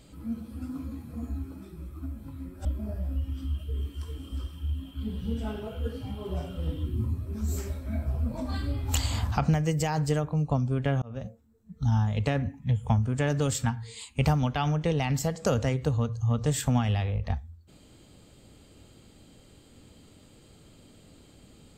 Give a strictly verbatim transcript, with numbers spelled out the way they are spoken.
আপনাদের যার যেরকম কম্পিউটার হবে, এটা কম্পিউটারের দোষ না, এটা মোটামুটি ল্যান্ডসেট তো, তাই একটু হতে সময় লাগে এটা।